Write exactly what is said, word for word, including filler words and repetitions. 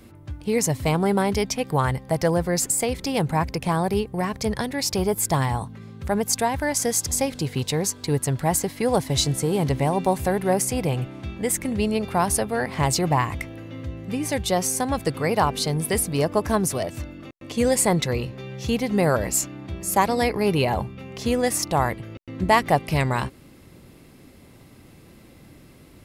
Here's a family-minded Tiguan that delivers safety and practicality wrapped in understated style. From its driver assist safety features to its impressive fuel efficiency and available third-row seating, this convenient crossover has your back. These are just some of the great options this vehicle comes with: keyless entry, heated mirrors, satellite radio, keyless start, backup camera,